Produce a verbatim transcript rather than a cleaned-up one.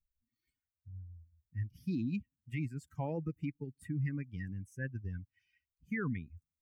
And he, Jesus, called the people to him again and said to them, "Hear me,